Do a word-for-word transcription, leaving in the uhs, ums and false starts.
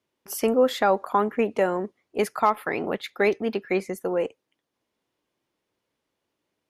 Its single-shell concrete dome is coffering which greatly decreases the weight.